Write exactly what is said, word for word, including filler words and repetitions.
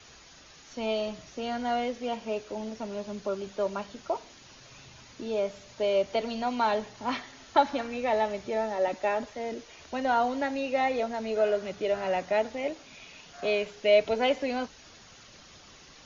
Sí, sí, una vez viajé con unos amigos a un pueblito mágico y este terminó mal. A mi amiga la metieron a la cárcel. Bueno, a una amiga y a un amigo los metieron a la cárcel. Este, pues ahí estuvimos